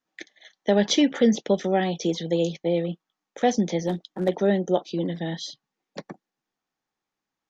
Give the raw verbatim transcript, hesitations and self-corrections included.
There are two principal varieties of the A-theory: presentism and the growing block universe.